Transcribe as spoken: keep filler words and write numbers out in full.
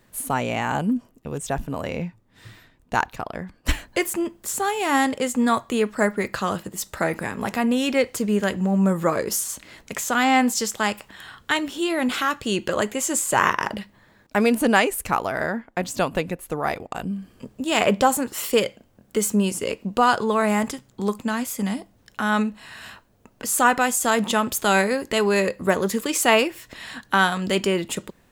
cyan. It was definitely that color. It's cyan is not the appropriate color for this program. Like, I need it to be like more morose. Like, cyan's just like, I'm here and happy, but like, this is sad. I mean, it's a nice color. I just don't think it's the right one. Yeah, it doesn't fit this music, but Laurieann did look nice in it. Um, side by side jumps though, they were relatively safe. Um, they did a triple